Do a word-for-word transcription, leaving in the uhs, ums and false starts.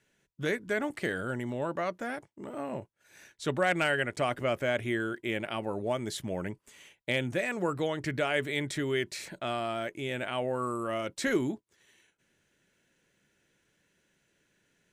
They they don't care anymore about that. No. So Brad and I are going to talk about that here in hour one this morning. And then we're going to dive into it uh, in hour uh, two.